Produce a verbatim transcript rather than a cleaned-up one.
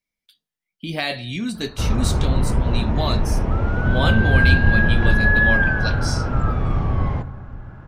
He had used the two stones only once, one morning when he was at the marketplace.